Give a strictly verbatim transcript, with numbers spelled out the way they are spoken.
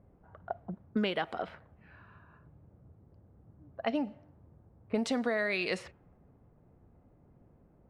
made up of? I think contemporary is